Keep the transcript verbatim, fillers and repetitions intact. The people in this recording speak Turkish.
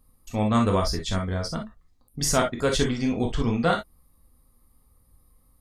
Ondan da bahsedeceğim birazdan. Bir saatlik açabildiğin oturumda